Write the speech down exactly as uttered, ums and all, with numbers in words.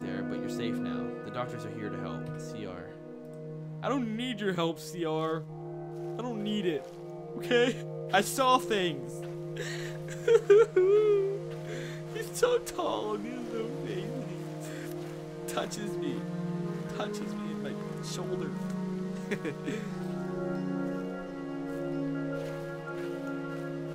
there, but you're safe now. The doctors are here to help. C R. I don't need your help, C R. I don't need it. Okay? I saw things. He's so tall and he has no face. He touches me. Touches me in my shoulder.